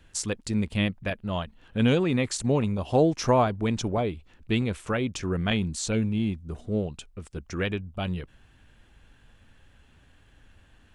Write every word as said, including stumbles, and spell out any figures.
slept in the camp that night, and early next morning the whole tribe went away, being afraid to remain so near the haunt of the dreaded Bunyip.